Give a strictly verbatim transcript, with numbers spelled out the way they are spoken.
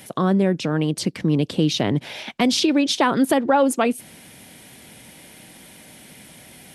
on their journey to communication. And she reached out and said, Rose, my